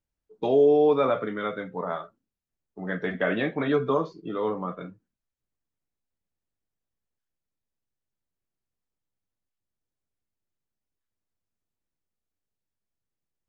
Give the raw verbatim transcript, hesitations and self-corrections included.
toda la primera temporada. Como que te encariñan con ellos dos y luego los matan.